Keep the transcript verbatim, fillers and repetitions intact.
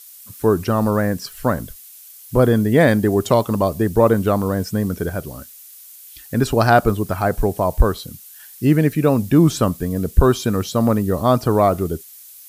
for Ja Morant's friend. But in the end, they were talking about, they brought in Ja Morant's name into the headline. And this is what happens with a high profile person. Even if you don't do something and the person or someone in your entourage or the